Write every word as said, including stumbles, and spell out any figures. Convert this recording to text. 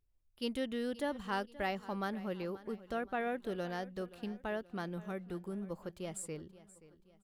কিন্তু দুয়োটা ভাগ প্ৰায় সমান হলেও উত্তৰ পাৰৰ তুলনাত দক্ষিণ পাৰত মানুহৰ দুগুণ বসতি আছিল